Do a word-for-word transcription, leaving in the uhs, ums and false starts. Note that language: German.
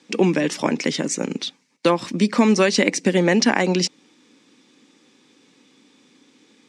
umweltfreundlicher sind. Doch wie kommen solche Experimente eigentlich